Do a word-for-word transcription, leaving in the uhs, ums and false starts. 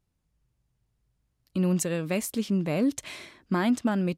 In unserer westlichen Welt meint man mit